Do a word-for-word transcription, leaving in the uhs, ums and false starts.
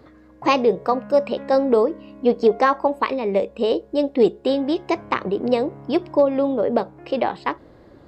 Khoe đường cong cơ thể cân đối, dù chiều cao không phải là lợi thế nhưng Thủy Tiên biết cách tạo điểm nhấn, giúp cô luôn nổi bật khi đọ sắc.